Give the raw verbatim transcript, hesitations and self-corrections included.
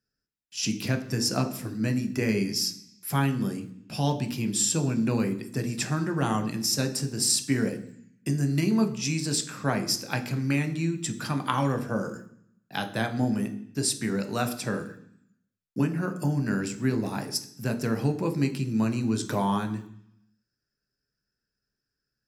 She kept this up for many days. Finally, Paul became so annoyed that he turned around and said to the spirit, "In the name of Jesus Christ, I command you to come out of her." At that moment, the spirit left her. When her owners realized that their hope of making money was gone,